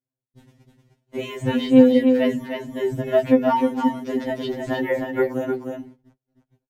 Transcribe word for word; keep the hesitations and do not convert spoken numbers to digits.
The Associated Press says the Metropolitan Detention Center under Gloom.